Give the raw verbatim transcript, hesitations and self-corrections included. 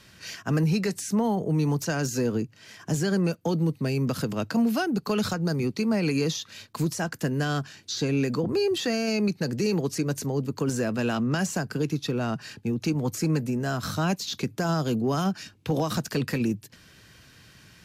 המנהיג עצמו הוא ממוצא הזרי. הזרי מאוד מוטמעים בחברה. כמובן, בכל אחד מהמיעוטים האלה יש קבוצה קטנה של גורמים שמתנגדים, רוצים עצמאות וכל זה, אבל המסה הקריטית של המיעוטים רוצים מדינה אחת, שקטה, רגועה, פורחת כלכלית.